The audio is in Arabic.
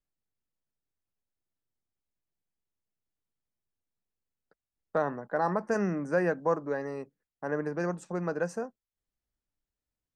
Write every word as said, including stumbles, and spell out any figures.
فاهمك. انا عامه زيك برضو يعني. انا بالنسبه لي برضو صحاب المدرسه